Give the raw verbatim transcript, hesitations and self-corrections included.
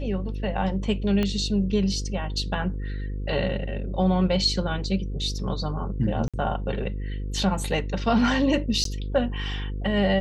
iyi olur. Yani teknoloji şimdi gelişti gerçi. Ben on on beş yıl önce gitmiştim o zaman. Biraz daha böyle bir translate'le falan halletmiştik de.